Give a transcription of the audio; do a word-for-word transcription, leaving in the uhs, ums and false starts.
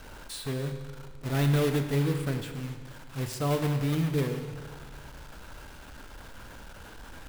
Sir, but I know that they were Frenchmen. I saw them being buried.